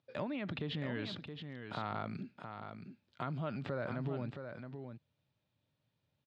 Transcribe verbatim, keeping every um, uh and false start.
The only implication here is, um, um, I'm hunting for that number one, for that number one.